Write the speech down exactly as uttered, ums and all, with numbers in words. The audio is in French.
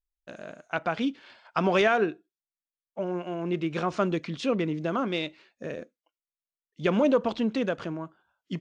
heu, à Paris. À Montréal, on on est des grands fans de culture, bien évidemment, mais heu, il y a moins d'opportunités d'après moi. Il